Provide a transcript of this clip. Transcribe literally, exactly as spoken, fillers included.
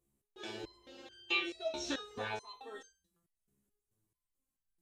It's no shit, grasshoppers.